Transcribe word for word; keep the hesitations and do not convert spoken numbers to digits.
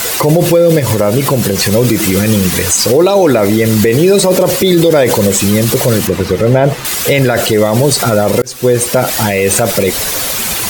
¿Cómo puedo mejorar mi comprensión auditiva en inglés? Hola, hola, bienvenidos a otra píldora de conocimiento con el profesor Hernán, en la que vamos a dar respuesta a esa pregunta.